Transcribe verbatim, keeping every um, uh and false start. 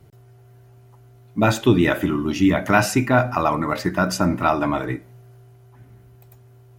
Va estudiar filologia clàssica a la Universitat Central de Madrid.